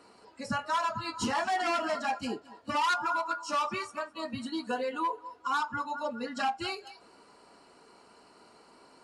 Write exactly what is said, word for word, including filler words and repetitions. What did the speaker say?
कि सरकार अपनी छह महीने और ले जाती तो आप लोगों को चौबीस घंटे बिजली घरेलू आप लोगों को मिल जाती।